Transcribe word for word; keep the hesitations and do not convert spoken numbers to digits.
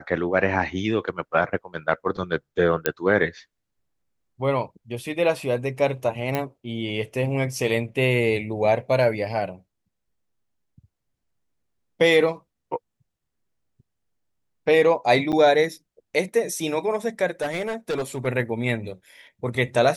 qué lugares has ido que me puedas recomendar por donde, de donde tú eres? Bueno, yo soy de la ciudad de Cartagena y este es un excelente lugar para viajar, pero, pero hay lugares, este, si no conoces Cartagena, te lo súper recomiendo, porque está la